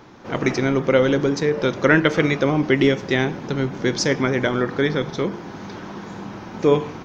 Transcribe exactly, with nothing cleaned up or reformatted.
આપણી ચેનલ ઉપર અવેલેબલ છે। તો કરંટ અફેરની તમામ પીડીએફ ત્યાં તમે વેબસાઇટમાંથી ડાઉનલોડ કરી શકશો। તો